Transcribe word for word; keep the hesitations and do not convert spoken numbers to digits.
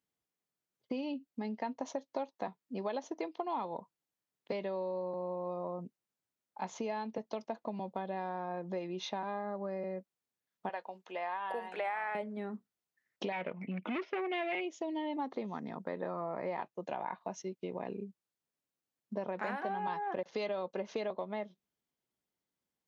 Sí, me encanta hacer torta. Igual hace tiempo no hago, pero hacía antes tortas como para baby shower, para cumpleaños. Cumpleaños. Claro, incluso una vez hice una de matrimonio, pero es harto trabajo, así que igual de repente nomás, Ah, prefiero, prefiero comer.